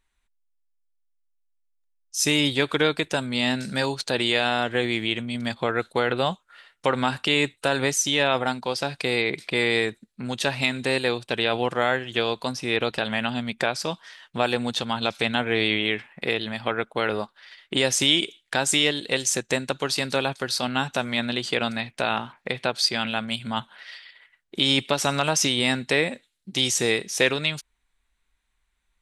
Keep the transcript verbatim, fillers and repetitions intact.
Sí, yo creo que también me gustaría revivir mi mejor recuerdo, por más que tal vez sí habrán cosas que, que mucha gente le gustaría borrar, yo considero que al menos en mi caso vale mucho más la pena revivir el mejor recuerdo. Y así casi el, el setenta por ciento de las personas también eligieron esta, esta opción, la misma. Y pasando a la siguiente, dice, ser un